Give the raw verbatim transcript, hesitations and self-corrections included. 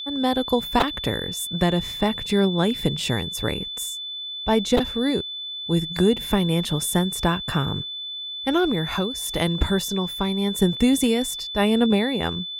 non-medical factors that affect your life insurance rates by Jeff Root with good financial sense dot com. And I'm your host and personal finance enthusiast, Diana Merriam.